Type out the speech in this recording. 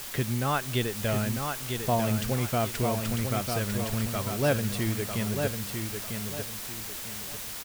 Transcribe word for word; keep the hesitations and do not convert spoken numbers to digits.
could not get it done, not get it falling twenty-five twelve, twenty-five seven, and twenty-five eleven to the Kindle.